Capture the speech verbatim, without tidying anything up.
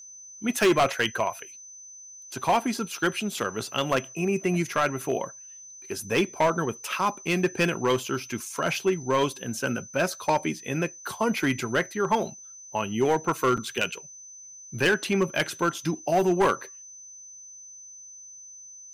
Let me tell you about Trade Coffee. It's a coffee subscription service unlike anything you've tried before because they partner with top independent roasters to freshly roast and send the best coffees in the country direct to your home on your preferred schedule. Their team of experts do all the work.